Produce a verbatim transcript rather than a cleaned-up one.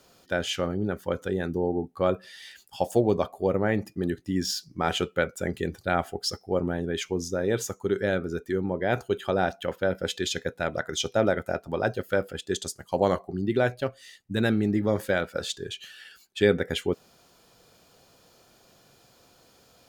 meg mindenfajta ilyen dolgokkal, ha fogod a kormányt, mondjuk tíz másodpercenként ráfogsz a kormányra és hozzáérsz, akkor ő elvezeti önmagát, hogyha látja a felfestéseket, táblákat, és a táblákat általában látja, a felfestést, azt meg ha van, akkor mindig látja, de nem mindig van felfestés. És érdekes volt.